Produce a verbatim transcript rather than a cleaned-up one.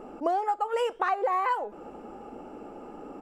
มึงเราต้องรีบไปแล้ว